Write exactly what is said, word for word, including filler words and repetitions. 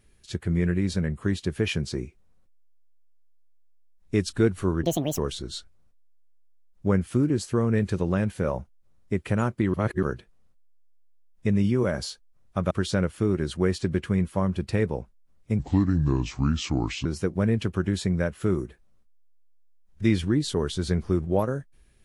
to communities and increased efficiency. It's good for reducing resources. When food is thrown into the landfill, it cannot be recured. In the U S, about one percent of food is wasted between farm to table, including those resources that went into producing that food. These resources include water,